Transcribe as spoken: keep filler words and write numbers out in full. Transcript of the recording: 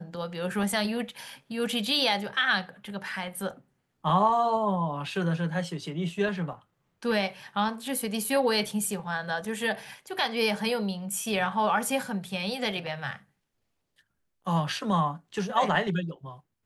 很多，比如说像 U U G G 呀、就 U G G 这个牌子。哦，是的，是的，它雪雪地靴是吧？对，然后这雪地靴我也挺喜欢的，就是就感觉也很有名气，然后而且很便宜，在这边买。哦，是吗？就是奥对，莱里边有吗？